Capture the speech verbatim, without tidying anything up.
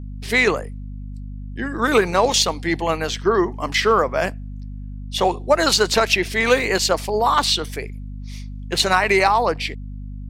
Philae. You really know some people in this group, I'm sure of it. So what is the touchy-feely? It's a philosophy. It's an ideology.